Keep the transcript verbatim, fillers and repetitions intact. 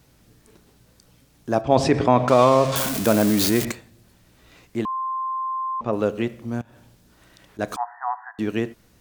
La pensée prend corps dans la musique, et la par le rythme, la conscience du rythme